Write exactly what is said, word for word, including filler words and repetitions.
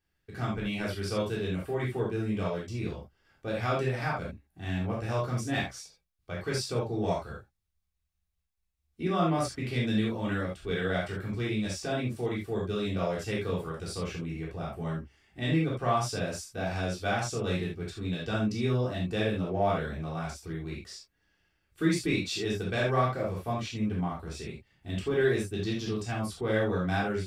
The company has resulted in a forty-four billion dollars deal. But how did it happen? And what the hell comes next? By Chris Stokel-Walker. Elon Musk became the new owner of Twitter after completing a stunning forty-four billion dollars takeover of the social media platform, ending a process that has vacillated between a done deal and dead in the water in the last three weeks. Free speech is the bedrock of a functioning democracy, and Twitter is the digital town square where matters